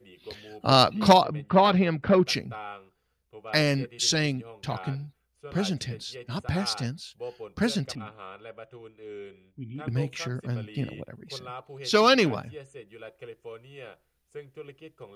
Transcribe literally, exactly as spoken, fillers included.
uh, caught, caught him coaching and saying, talking present tense, not past tense, present tense. We need to make sure, and you know, whatever he said. So anyway,